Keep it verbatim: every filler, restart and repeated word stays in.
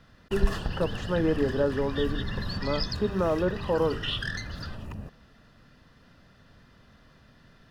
Kapışma geliyor. Biraz zorlayıcı bir kapışma. Kim mi alır? Horoz.